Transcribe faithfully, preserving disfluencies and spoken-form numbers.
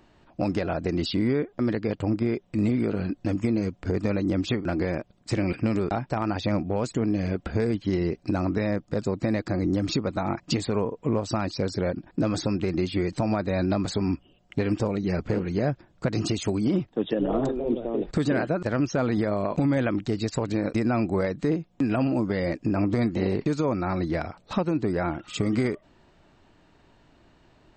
온게라데니 시유 아메리카 동기 뉴욕 남긴의 배도는 냠십 나게 지령 누르 다나싱 보스톤의 배기 낭대 배도된의 강 냠십다 지수로 로스앤젤레스에 남섬데니 시유 도마데 남섬 이름토리야 배우리야 같은지 쇼이 도전아 도전하다 드럼살이야 우멜람 계지 소진 디난고에데 남우베 낭된데 요조 나리야 하던도야 쉔게